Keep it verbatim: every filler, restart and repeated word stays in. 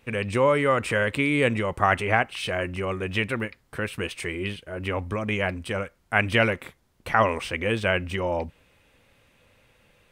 And enjoy your turkey and your party hats and your legitimate Christmas trees and your bloody angelic, angelic carol singers and your